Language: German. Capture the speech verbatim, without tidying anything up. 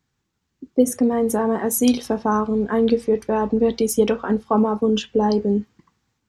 Bis gemeinsame Asylverfahren eingeführt werden, wird dies jedoch ein frommer Wunsch bleiben.